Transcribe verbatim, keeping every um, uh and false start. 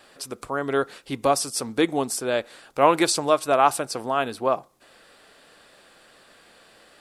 to the perimeter. He busted some big ones today, but I want to give some love to that offensive line as well.